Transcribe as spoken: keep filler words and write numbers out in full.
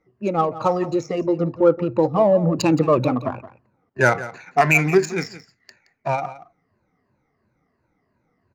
you know, colored, disabled, and poor people home who tend to vote Democratic. Yeah, I mean, this is, uh,